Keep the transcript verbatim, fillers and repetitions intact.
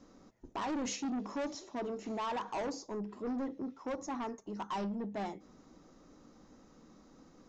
Beide schieden kurz vor dem Finale aus und gründeten kurzerhand ihre eigene Band.